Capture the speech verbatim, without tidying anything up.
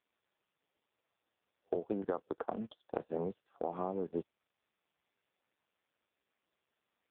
Hori gab bekannt, dass er nicht vorhabe, sich